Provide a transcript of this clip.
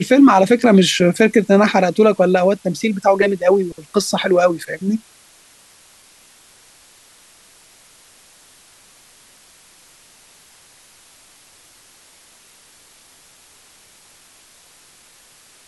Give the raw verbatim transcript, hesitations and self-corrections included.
الفيلم على فكره مش فكره ان انا حرقته لك ولا لا، هو التمثيل بتاعه جامد قوي والقصه حلوه قوي، فاهمني؟